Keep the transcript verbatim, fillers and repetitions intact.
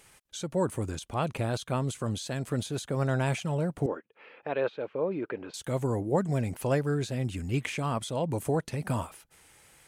Support for this podcast comes from San Francisco International Airport. At S F O, you can discover award-winning flavors and unique shops all before takeoff.